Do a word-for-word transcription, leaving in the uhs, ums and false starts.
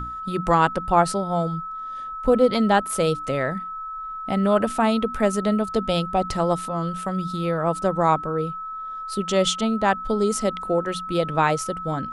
You brought the parcel home, put it in that safe there, and notifying the president of the bank by telephone from here of the robbery, suggesting that police headquarters be advised at once.